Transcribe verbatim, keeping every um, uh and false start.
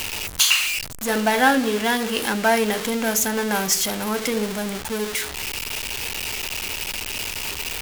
Zambarau ni rangi ambayo inapendwa sana na wasichana wote nyumbani kwetu.